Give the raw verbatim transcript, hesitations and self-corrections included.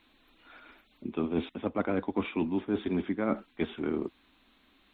Entonces, esa placa de cocos subduce significa que se,